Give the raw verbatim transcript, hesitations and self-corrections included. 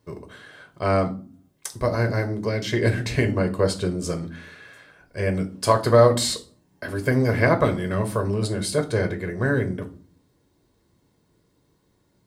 Um, but I, I'm glad she entertained my questions and and talked about everything that happened, you know, from losing her stepdad to getting married and